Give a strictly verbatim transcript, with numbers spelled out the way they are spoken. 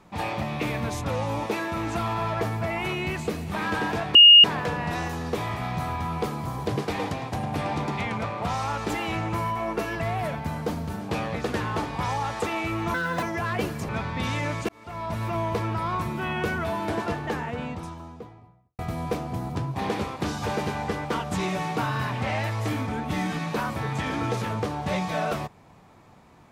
And the slogans are effaced by the blind. And the parting on the left is now parting on the right. The fields of thought no longer overnight. I'll tip my hat to the new Constitution. Pick up